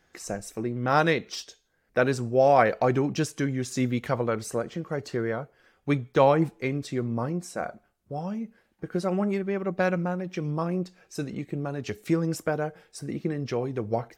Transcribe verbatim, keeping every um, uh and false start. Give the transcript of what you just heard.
successfully managed. That is why I don't just do your C V cover letter selection criteria. We dive into your mindset. Why? Because I want you to be able to better manage your mind so that you can manage your feelings better, so that you can enjoy the work